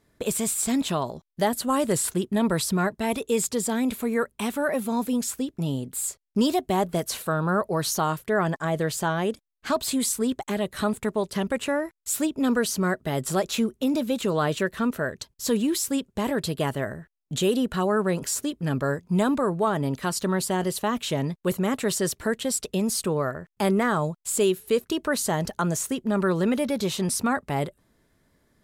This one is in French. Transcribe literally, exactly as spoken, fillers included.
is essential. That's why the Sleep Number Smart Bed is designed for your ever-evolving sleep needs. Need a bed that's firmer or softer on either side? Helps you sleep at a comfortable temperature? Sleep Number Smart Beds let you individualize your comfort, so you sleep better together. J D Power ranks Sleep Number number one in customer satisfaction with mattresses purchased in-store. And now, save fifty percent on the Sleep Number Limited Edition Smart Bed